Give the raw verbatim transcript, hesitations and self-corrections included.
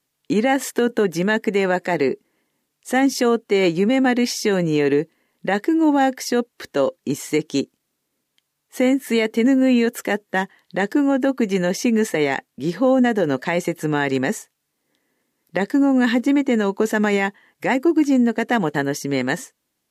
イラストと字幕でわかる三笑亭夢丸師匠による落語ワークショップと一席、扇子や手ぬぐいを使った落語独自の仕草や技法などの解説もあります。落語が初めてのお子様や外国人の方も楽しめます。